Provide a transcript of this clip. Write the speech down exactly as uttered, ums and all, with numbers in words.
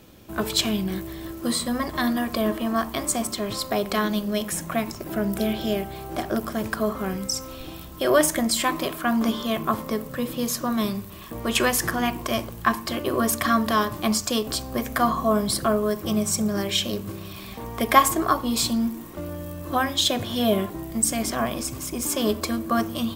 of China, whose women honor their female ancestors by donning wigs crafted from their hair that look like cow horns. It was constructed from the hair of the previous woman, which was collected after it was combed out and stitched with cow horns or wood in a similar shape. The custom of using horn-shaped hair ancestors is said to both